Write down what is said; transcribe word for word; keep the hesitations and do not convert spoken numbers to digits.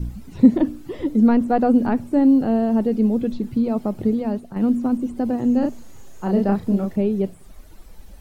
Ich meine, zweitausendachtzehn äh, hat er die MotoGP auf Aprilia als einundzwanzigster beendet. Alle dachten, okay, jetzt